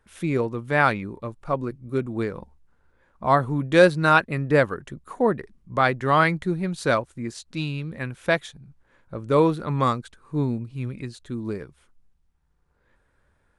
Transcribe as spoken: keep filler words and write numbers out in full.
feel the value of public goodwill, or who does not endeavor to court it by drawing to himself the esteem and affection of those amongst whom he is to live.